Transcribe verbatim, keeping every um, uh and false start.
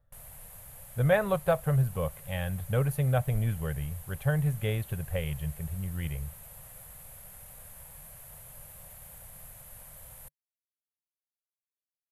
The man looked up from his book and, noticing nothing newsworthy, returned his gaze to the page and continued reading.